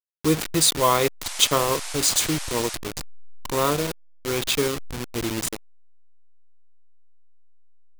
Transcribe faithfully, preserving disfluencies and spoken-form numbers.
With his wife, Charles has three daughters, Clara, Rachel, and Elisa.